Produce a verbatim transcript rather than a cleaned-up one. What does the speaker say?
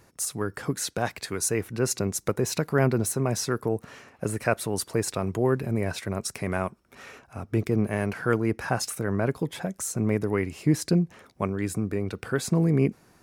were coaxed back to a safe distance, but they stuck around in a semicircle as the capsule was placed on board and the astronauts came out. Uh, Behnken and Hurley passed their medical checks and made their way to Houston, one reason being to personally meet